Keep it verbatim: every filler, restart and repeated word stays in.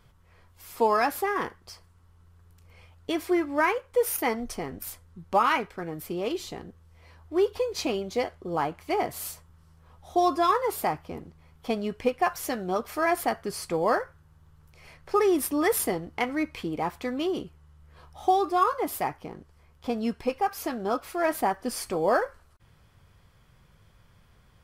For a fact. If we write the sentence by pronunciation, we can change it like this. Hold on a second. Can you pick up some milk for us at the store? Please listen and repeat after me. Hold on a second. Can you pick up some milk for us at the store?